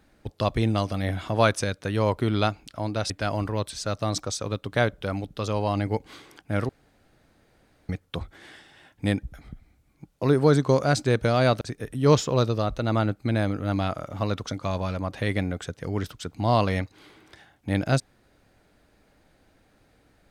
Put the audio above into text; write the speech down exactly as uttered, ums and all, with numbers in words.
Mutta pinnalta niin havaitsee, että joo, kyllä on tässä, mitä on Ruotsissa ja Tanskassa otettu käyttöön, mutta se on vaan niin kuin ne rumittu. Niin oli, voisiko S D P ajatella, jos oletetaan, että nämä nyt menee nämä hallituksen kaavailemat heikennykset ja uudistukset maaliin, niin S